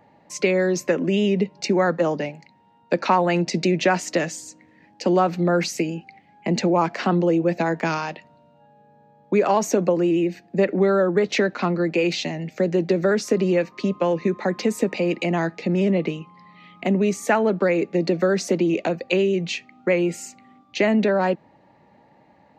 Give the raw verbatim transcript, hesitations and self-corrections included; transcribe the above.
stairs that lead to our building, the calling to do justice, to love mercy, and to walk humbly with our God. We also believe that we're a richer congregation for the diversity of people who participate in our community, and we celebrate the diversity of age, race, gender identity,